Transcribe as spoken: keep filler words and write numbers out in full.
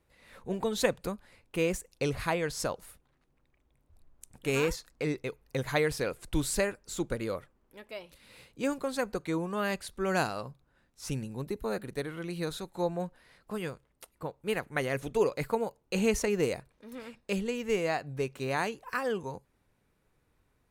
Un concepto que es el higher self. Que ¿Ah? es el, el, el higher self, tu ser superior. Okay. Y es un concepto que uno ha explorado sin ningún tipo de criterio religioso como, coño, como, mira, vaya, el futuro. Es como, es esa idea. Uh-huh. Es la idea de que hay algo